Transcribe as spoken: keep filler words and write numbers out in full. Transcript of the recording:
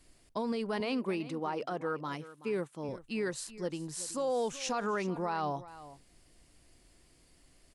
Only when angry do I utter my fearful, ear-splitting, soul-shuddering growl.